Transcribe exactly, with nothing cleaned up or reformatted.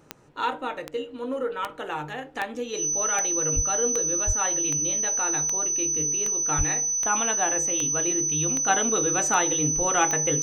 ஆர்ப்பாட்டத்தில் முன்னூறு நாட்களாக தஞ்சையில் போராடி வரும் கரும்பு விவசாயிகளின் நீண்டகால கோரிக்கைக்கு தீர்வு காண தமிழக அரசை வலியுறுத்தியும் கரும்பு விவசாயிகளின் போராட்டத்தில்